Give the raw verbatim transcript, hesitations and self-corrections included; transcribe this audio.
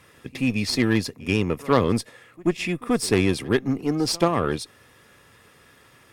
the T V series Game of Thrones, which you could say is written in the stars.